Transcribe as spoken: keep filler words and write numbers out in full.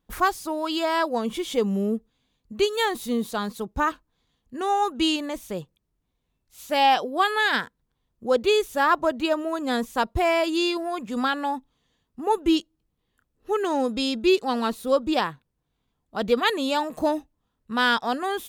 fa so yɛ wɔn nhwehwɛmu de nya nsunsuanso pa no bi ne sɛ, sɛ wɔn a wɔdi saa abɔdeɛ mu nyansapɛ yi ho dwuma no mu bi hunu biribi nwanwasoɔ bi a, ɔde ma ne yɔnko ma ɔno nso